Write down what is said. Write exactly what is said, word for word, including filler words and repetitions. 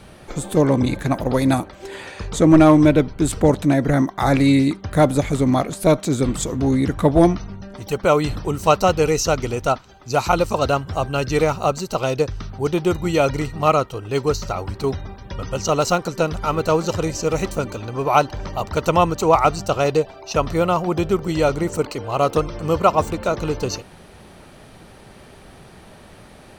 حستولومي كنقربوينا سمناو مدب سبورتنا إبراهيم علي كابز حزم مارستات زم صعبو يركبهم ኢትዮጵያዊ ኡልፋታ ደሬሳ ገለታ ዘሐለፈ ቀዳም ኣብ ናይጄሪያ ኣብዚ ተኻይደ ውድድር ጉያ እግሪ ማራቶን ሌጎስ ተዓዊቱ መበል ሰላሳ ወክልተ ዓመታዊ ዝኽሪ ስርሒት ፈንቅል ንምብዓል ኣብ ከተማ ምጽዋ ኣብዚ ተኻይደ ሻምፒዮና ውድድር ጉያ እግሪ ፍርቂ ማራቶን ምብራቕ ኣፍሪካ ክልተ ሺህ